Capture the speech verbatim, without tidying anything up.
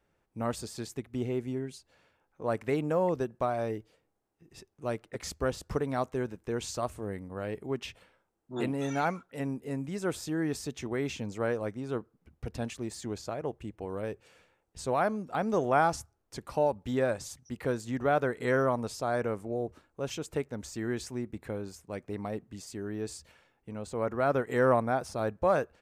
narcissistic behaviors. Like they know that by like express putting out there that they're suffering, right? Which mm. and, and I'm and, and these are serious situations, right? Like these are potentially suicidal people, right? So I'm I'm the last to call B S because you'd rather err on the side of, well, let's just take them seriously because like they might be serious, you know, so I'd rather err on that side. But